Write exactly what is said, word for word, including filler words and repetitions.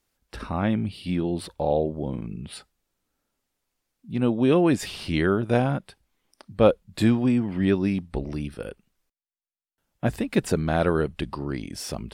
Time heals all wounds. You know, we always hear that, but do we really believe it? I think it's a matter of degrees sometimes.